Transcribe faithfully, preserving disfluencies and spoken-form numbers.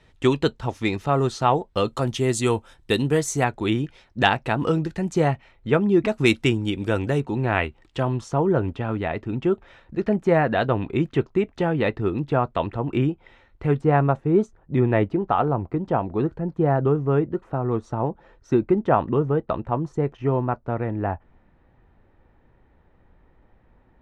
Chủ tịch Học viện Phaolô sáu ở Concesio, tỉnh Brescia của Ý, đã cảm ơn Đức Thánh Cha, giống như các vị tiền nhiệm gần đây của Ngài trong sáu lần trao giải thưởng trước. Đức Thánh Cha đã đồng ý trực tiếp trao giải thưởng cho Tổng thống Ý. Theo cha Maffis, điều này chứng tỏ lòng kính trọng của Đức Thánh Cha đối với Đức Phaolô sáu, sự kính trọng đối với Tổng thống Sergio Mattarella.